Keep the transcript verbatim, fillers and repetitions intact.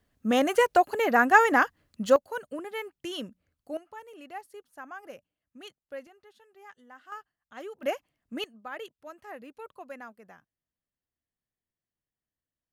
Manager ᱛᱚᱠᱷᱚᱱᱮ ᱨᱟᱸᱜᱟᱣ ᱮᱱᱟ ᱡᱚᱠᱷᱚᱱ ᱩᱱᱤᱨᱮᱱ ᱴᱤᱢ ᱠᱳᱢᱯᱟᱱᱤ ᱞᱤᱰᱟᱨᱥᱤᱯ ᱥᱟᱢᱟᱝ ᱨᱮ ᱢᱤᱫ ᱯᱨᱮᱡᱮᱱᱴᱮᱥᱚᱱ ᱨᱮᱭᱟᱜ ᱞᱟᱦᱟ ᱟᱹᱭᱩᱵ ᱨᱮ ᱢᱤᱫ ᱵᱟᱹᱲᱤᱡ ᱯᱚᱱᱛᱷᱟ ᱨᱤᱯᱳᱨᱴ ᱠᱚ ᱵᱮᱱᱟᱣ ᱠᱮᱫᱟ ᱾